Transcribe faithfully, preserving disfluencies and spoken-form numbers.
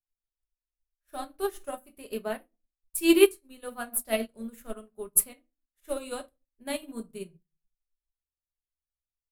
সন্তোষ ট্রফিতে এবার Ciric Milovan style অনুসরণ করছেন সৈয়দ নাইমুদ্দিন।